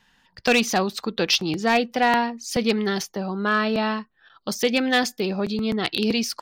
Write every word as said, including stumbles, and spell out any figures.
ktorý sa uskutoční zajtra, sedemnásteho mája o sedemnástej hodine na ihrisku